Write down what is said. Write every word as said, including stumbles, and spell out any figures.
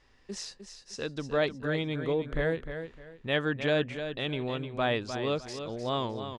said the bright green and gold parrot. Never judge anyone by his looks alone.